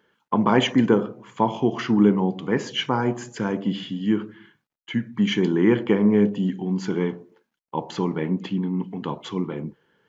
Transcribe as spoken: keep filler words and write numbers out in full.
Am Beispiel der Fachhochschule Nordwestschweiz zeige ich hier typische Lehrgänge, die unsere Absolventinnen und Absolventen